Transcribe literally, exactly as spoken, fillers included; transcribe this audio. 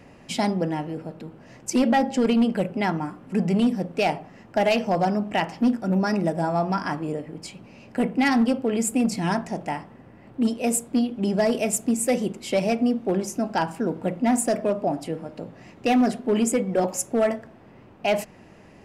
નિશાન બનાવ્યું હતું, જે બાદ ચોરીની ઘટનામાં વૃદ્ધની હત્યા કરાઈ હોવાનું પ્રાથમિક અનુમાન લગાવવામાં આવી રહ્યું છે. ઘટના અંગે પોલીસને જાણ થતાં ડીએસપી, ડીવાયએસપી સહિત શહેરની પોલીસનો કાફલો ઘટના સ્થળ પર પહોંચ્યો હતો. તેમજ પોલીસે ડોગ સ્ક્વોડ, એફ